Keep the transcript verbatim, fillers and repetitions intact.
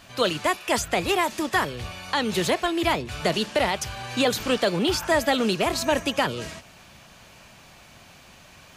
Actualitat castellera total, amb Josep Almirall, David Prats i els protagonistes de l'univers vertical.